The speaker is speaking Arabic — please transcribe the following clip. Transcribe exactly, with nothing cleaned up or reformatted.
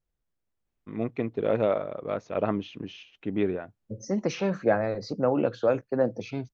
ممكن تلاقيها بقى سعرها مش مش كبير يعني. بس انت شايف يعني، سيبني اقول لك سؤال كده، انت شايف